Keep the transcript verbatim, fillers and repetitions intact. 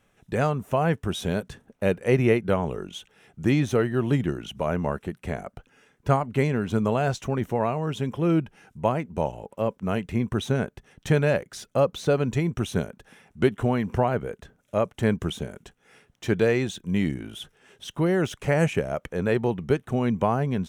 down five percent at eighty-eight dollars. These are your leaders by market cap. Top gainers in the last twenty-four hours include Byteball, up nineteen percent, ten X, up seventeen percent, Bitcoin Private, up ten percent. Today's news. Square's Cash App enabled Bitcoin buying and